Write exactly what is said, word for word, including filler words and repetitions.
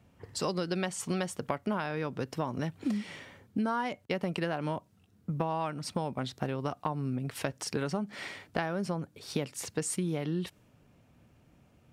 Så det meste, den mesteparten har jeg jo jobbet vanlig. Mm. Nei, jeg tenker det der med barn, småbarnsperiode, amming, fødsler og sånn, det er jo en sånn helt spesiell